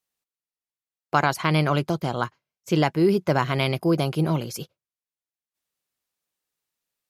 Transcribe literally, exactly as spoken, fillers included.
Paras hänen oli totella, sillä pyyhittävä hänen kuitenkin olisi.